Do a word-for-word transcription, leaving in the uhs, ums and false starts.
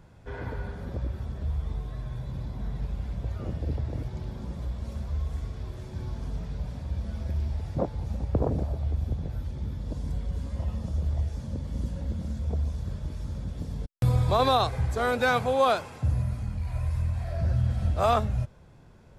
Mama, turn down for what? Huh?